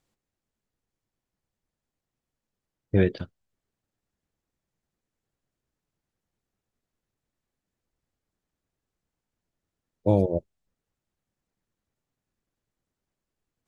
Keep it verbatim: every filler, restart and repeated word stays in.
Evet. O